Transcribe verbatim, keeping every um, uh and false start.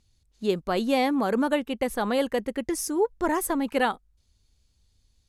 என் பையன் மருமகள்கிட்ட சமையல் கத்துக்கிட்டு சூப்பரா சமைக்கிறான்.